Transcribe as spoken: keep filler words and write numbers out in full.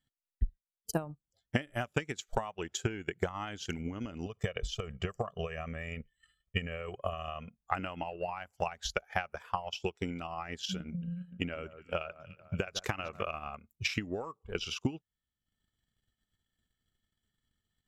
So, and I think it's probably too that guys and women look at it so differently. I mean, you know, um, I know my wife likes to have the house looking nice, and mm-hmm. you know, uh, that's kind of um, she worked as a school